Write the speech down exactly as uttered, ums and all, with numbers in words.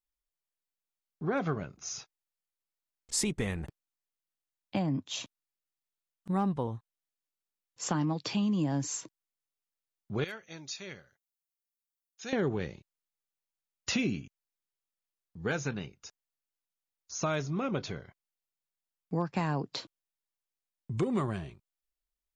Reverence. Seep in. Inch. Rumble. Simultaneous. Wear and tear. Fairway. Tee. Resonate. Seismometer. Workout. Boomerang.